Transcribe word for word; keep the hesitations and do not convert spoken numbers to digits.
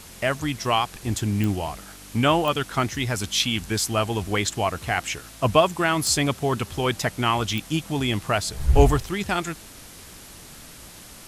every drop into new water. No other country has achieved this level of wastewater capture. Above ground, Singapore deployed technology equally impressive. Over three thousand